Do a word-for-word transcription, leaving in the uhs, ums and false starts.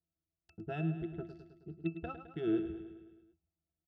And then, because it, it felt good,